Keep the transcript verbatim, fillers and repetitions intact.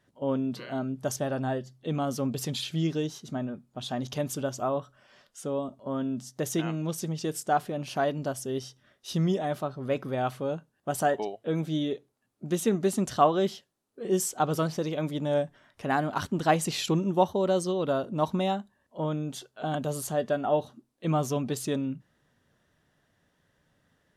Und ähm, das wäre dann halt immer so ein bisschen schwierig. Ich meine, wahrscheinlich kennst du das auch. So, und deswegen ja. musste ich mich jetzt dafür entscheiden, dass ich Chemie einfach wegwerfe, was halt oh. irgendwie ein bisschen, ein bisschen traurig ist, aber sonst hätte ich irgendwie eine, keine Ahnung, achtunddreißig-Stunden-Woche oder so oder noch mehr. Und äh, das ist halt dann auch immer so ein bisschen